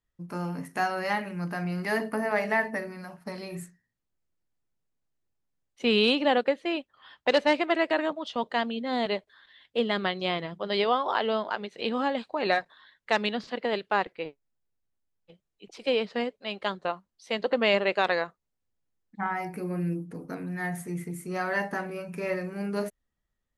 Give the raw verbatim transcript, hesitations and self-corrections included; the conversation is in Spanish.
todo estado de ánimo también. Yo después de bailar termino feliz. Sí, claro que sí. Pero sabes que me recarga mucho caminar en la mañana. Cuando llevo a, lo- a mis hijos a la escuela, camino cerca del parque. Y chica, y eso es- me encanta. Siento que me recarga. Ay, qué bonito caminar, sí, sí, sí. Ahora también que el mundo